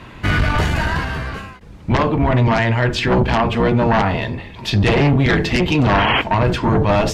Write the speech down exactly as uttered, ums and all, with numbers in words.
Well, good morning, Lionhearts. Your old pal Jordan the Lion. Today we are taking off on a tour bus